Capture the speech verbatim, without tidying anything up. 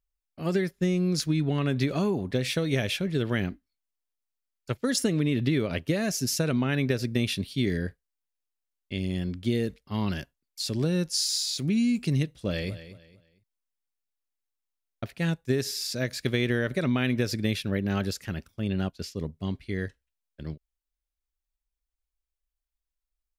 other things we want to do. Oh, did I show? Yeah, I showed you the ramp. The first thing we need to do, I guess, is set a mining designation here and get on it. So let's, we can hit play. play. I've got this excavator. I've got a mining designation right now, just kind of cleaning up this little bump here. And